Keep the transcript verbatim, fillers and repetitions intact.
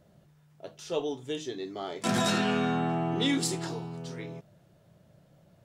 a troubled vision in my musical dream.